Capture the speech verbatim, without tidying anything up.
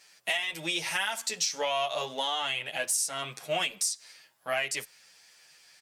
And we have to draw a line at some point, right? If